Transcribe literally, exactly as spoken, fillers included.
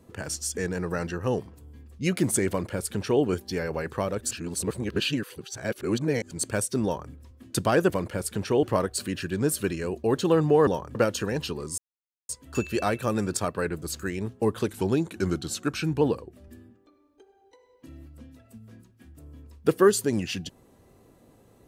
pests in and around your home. You can save on pest control with D I Y products since Pest and Lawn. To buy the fun pest control products featured in this video, or to learn more about tarantulas, click the icon in the top right of the screen, or click the link in the description below. The first thing you should do